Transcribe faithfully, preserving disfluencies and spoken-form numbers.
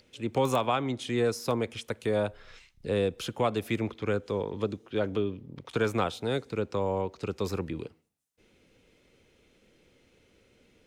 Czyli poza wami, czy jest, są jakieś takie y, przykłady firm, które to według jakby, które znasz, nie? Które to, które to zrobiły?